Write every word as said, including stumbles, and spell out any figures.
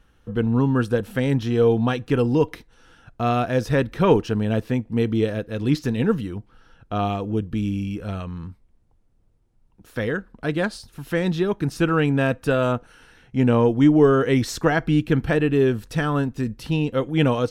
There have been rumors that Fangio might get a look uh, as head coach. I mean, I think maybe at, at least an interview uh, would be um, fair, I guess, for Fangio, considering that, uh, you know, we were a scrappy, competitive, talented team, uh, you know, a